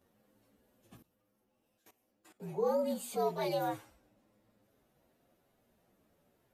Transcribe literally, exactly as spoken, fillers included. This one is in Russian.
Голый Соболева.